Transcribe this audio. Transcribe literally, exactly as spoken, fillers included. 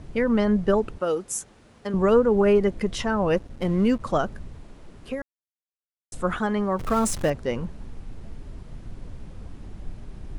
Here men built boats and rowed away to Kachowik and Nukluk, carrying for hunting or prospecting.